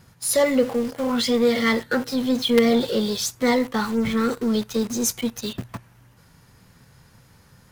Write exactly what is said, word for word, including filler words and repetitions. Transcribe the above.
Seuls le concours général individuel et les finales par engins ont été disputés.